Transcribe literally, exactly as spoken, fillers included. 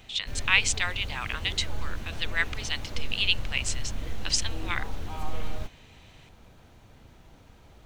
I started out on a tour of the representative eating places of some of our